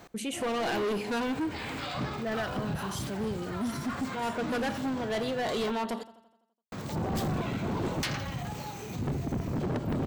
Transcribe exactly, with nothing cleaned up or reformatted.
مشيش وراه قوي. لا لا اه مش طبيعي. معتقداتهم غريبة، هي معتقد